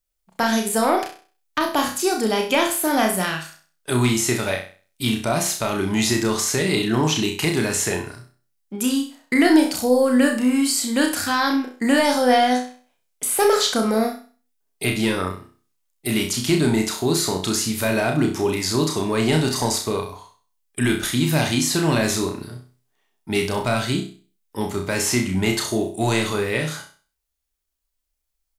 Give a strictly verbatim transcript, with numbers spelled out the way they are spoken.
Par exemple, à partir de la gare Saint-Lazare. Oui, c'est vrai. Il passe par le musée d'Orsay et longe les quais de la Seine. Dis, le métro, le bus, le tram, le R E R, ça marche comment? Eh bien, les tickets de métro sont aussi valables pour les autres moyens de transport. Le prix varie selon la zone. Mais dans Paris, on peut passer du métro au R E R